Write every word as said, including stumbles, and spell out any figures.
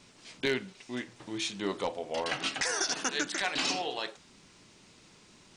Dude, we we should do a couple more. It's kind of cool, like.